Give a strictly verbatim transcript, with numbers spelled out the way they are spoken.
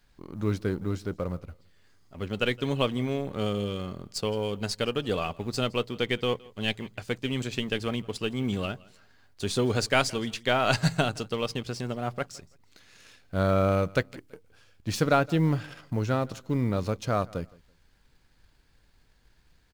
důležitý, důležitý parametr. A pojďme tady k tomu hlavnímu, co dneska Dodo dělá. Pokud se nepletu, tak je to o nějakém efektivním řešení takzvaný poslední míle, což jsou hezká slovíčka. A co to vlastně přesně znamená v praxi? Uh, tak když se vrátím možná trošku na začátek.